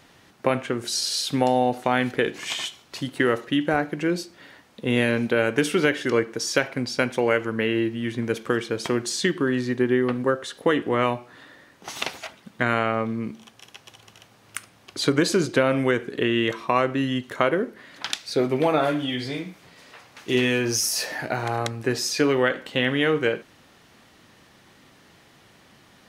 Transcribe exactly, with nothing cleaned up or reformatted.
bunch of small fine pitch T Q F P packages. And uh, this was actually like the second stencil I ever made using this process, so it's super easy to do and works quite well. Um, so this is done with a hobby cutter. So the one I'm using is um, this Silhouette Cameo that